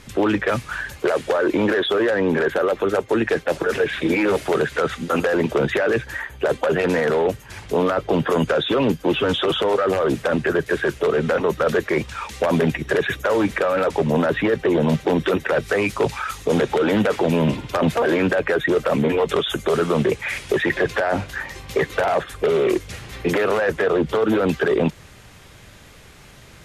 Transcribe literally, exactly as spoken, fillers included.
pública, la cual ingresó, y al ingresar la fuerza pública está pues recibido por estas bandas delincuenciales, la cual generó una confrontación y puso en zozobra a los habitantes de este sector. Es dar notar de que Juan veintitrés está ubicado en la Comuna siete y en un punto estratégico donde colinda con Pampalinda, que ha sido también otros sectores donde existe esta, esta eh, guerra de territorio entre